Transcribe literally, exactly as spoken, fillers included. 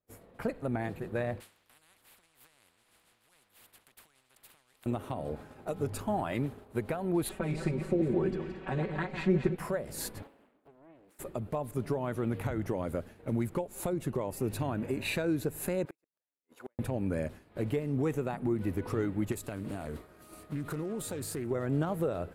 clip the mantlet there and the hull. At the time, the gun was facing forward and it actually depressed above the driver and the co-driver, and we've got photographs of the time. It shows a fair bit went on there. Again, whether that wounded the crew, we just don't know. You can also see where another